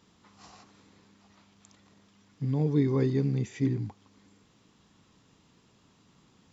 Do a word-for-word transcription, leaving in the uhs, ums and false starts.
новый военный фильм